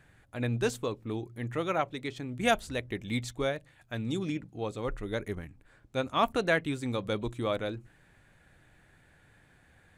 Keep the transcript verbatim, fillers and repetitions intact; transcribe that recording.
And in this workflow, in trigger application, we have selected lead square and new lead was our trigger event. Then after that, using a webhook U R L,